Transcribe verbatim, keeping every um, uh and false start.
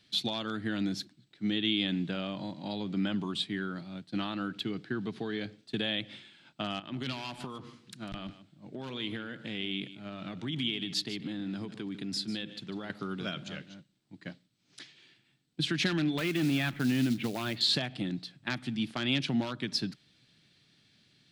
Slaughter here on this committee and uh, all of the members here. Uh, it's an honor to appear before you today. Uh, I'm going to offer uh, orally here a uh, abbreviated statement in the hope that we can submit to the record. Without objection. Uh, okay. Mister Chairman, late in the afternoon of July second, after the financial markets had